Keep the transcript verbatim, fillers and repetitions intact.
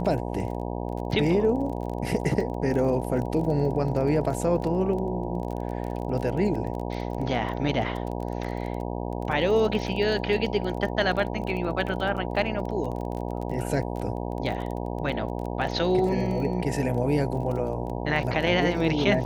partes. Sí, pero pero faltó como cuando había pasado todo lo, lo terrible. Ya, mira. Paró, qué sé yo, creo que te conté hasta la parte en que mi papá trató de arrancar y no pudo. Exacto. Ya, bueno, pasó que un... Se movía, que se le movía como lo... La escalera de emergencia.